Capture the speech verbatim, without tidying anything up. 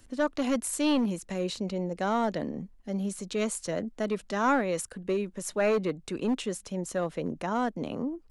The doctor had seen his patient in the garden, and he suggested that if Darius could be persuaded to interest himself in gardening,